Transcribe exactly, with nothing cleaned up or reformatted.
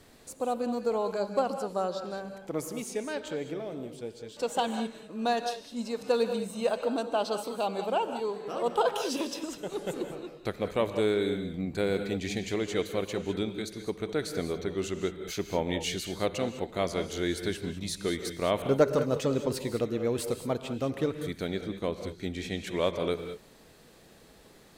Sprawy na drogach, bardzo ważne. Transmisje meczu Jagiellonii przecież. Czasami mecz idzie w telewizji, a komentarza słuchamy w radiu. O takie rzeczy. Tak naprawdę te pięćdziesięciolecie otwarcia budynku jest tylko pretekstem do tego, żeby przypomnieć się słuchaczom, pokazać, że jesteśmy blisko ich spraw. Redaktor naczelny Polskiego Radia Białystok Marcin Domkiel. I to nie tylko od tych pięćdziesięciu lat, ale